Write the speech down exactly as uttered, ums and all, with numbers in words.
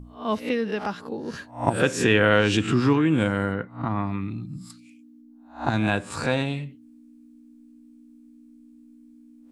en fil de parcours? En fait, c'est euh, j'ai toujours eu une, euh, un, un attrait